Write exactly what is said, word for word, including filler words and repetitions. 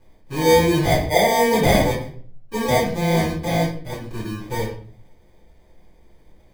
You have all the